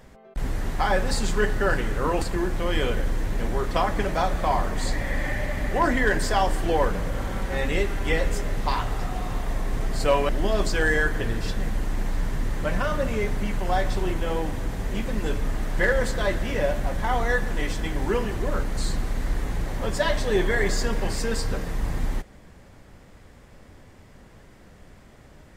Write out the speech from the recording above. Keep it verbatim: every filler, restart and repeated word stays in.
Hi, this is Rick Kearney at Earl Stewart Toyota, and we're talking about cars. We're here in South Florida, and it gets hot, so it loves their air conditioning. But how many people actually know even the barest idea of how air conditioning really works? Well, it's actually a very simple system.